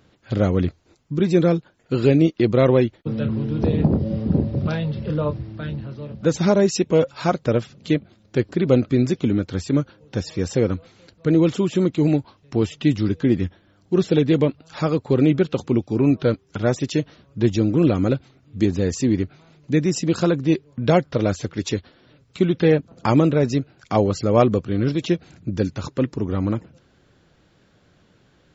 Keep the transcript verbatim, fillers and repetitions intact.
راولي. بریجنرال غنی ابرار وای د صحرای سی په هر طرف کې تقریبا پنځه کیلومتره سیمه تصفیه شوې ده. په نیول شوو سیمو کې هم پوسټې جوړ کړي دي. وروسته له دې به هغه کورنۍ بیرته خپل کورونو ته راسي چې د جنګونو له امله بې ځایه شوي دي. د دې سیمې خلک دې ډاډ ترلاسه کړي چې کلیو ته امن راځي او وسلوال به پرې نږدې چې دلته خپل پروګرامونه